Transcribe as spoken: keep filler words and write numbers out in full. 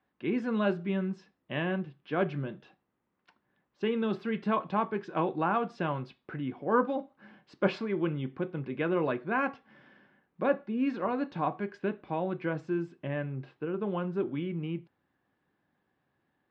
gays and lesbians, and judgment. Saying those three to- topics out loud sounds pretty horrible, especially when you put them together like that. But these are the topics that Paul addresses, and they're the ones that we need.